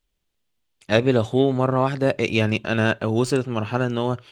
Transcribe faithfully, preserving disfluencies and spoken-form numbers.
قابل اخوه مره واحده، يعني انا وصلت مرحله ان هو